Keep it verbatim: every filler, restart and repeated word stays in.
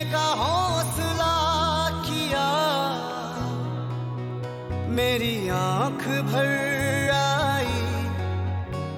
का हौसला किया, मेरी आंख भर आई